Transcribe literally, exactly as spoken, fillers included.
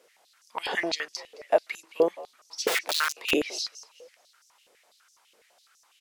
or hundreds of people searching for peace.